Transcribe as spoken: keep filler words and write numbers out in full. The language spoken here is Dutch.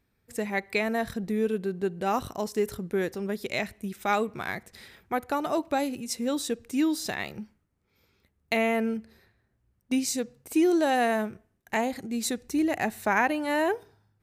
te herkennen gedurende de dag als dit gebeurt, omdat je echt die fout maakt. Maar het kan ook bij iets heel subtiels zijn. En die subtiele, die subtiele ervaringen,